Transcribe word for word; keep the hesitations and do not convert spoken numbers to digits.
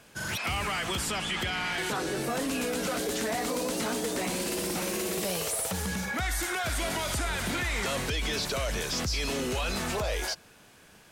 All right, what's up, you guys? Time to volume, drop the treble, time to bass. Make some noise one more time, please. The biggest artists in one place.